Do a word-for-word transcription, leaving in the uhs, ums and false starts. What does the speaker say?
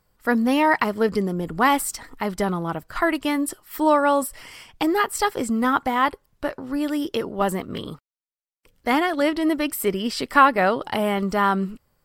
From there, I've lived in the Midwest. I've done a lot of cardigans, florals, and that stuff is not bad, but really it wasn't me. Then I lived in the big city, Chicago, and um,